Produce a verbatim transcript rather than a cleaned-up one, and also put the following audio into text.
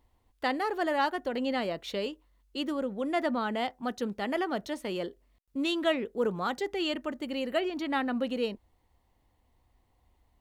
தன்னார்வலராகத் தொடங்கினாய், அக்ஷய். இது ஒரு உன்னதமான மற்றும் தன்னலமற்ற செயல். நீங்கள் ஒரு மாற்றத்தை ஏற்படுத்துகிறீர்கள் என்று நான் நம்புகிறேன்.